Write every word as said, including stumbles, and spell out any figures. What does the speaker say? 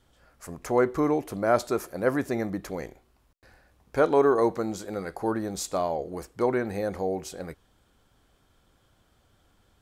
from toy poodle to mastiff and everything in between. Pet loader opens in an accordion style with built-in handholds and a